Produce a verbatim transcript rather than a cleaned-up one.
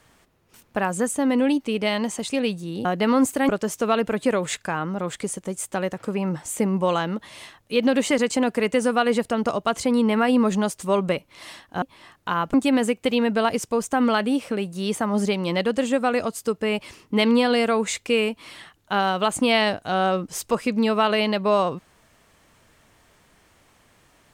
V Praze se minulý týden sešli lidi. Demonstranti protestovali proti rouškám. Roušky se teď staly takovým symbolem. Jednoduše řečeno kritizovali, že v tomto opatření nemají možnost volby. A ti, mezi kterými byla i spousta mladých lidí, samozřejmě nedodržovali odstupy, neměli roušky, vlastně zpochybňovali nebo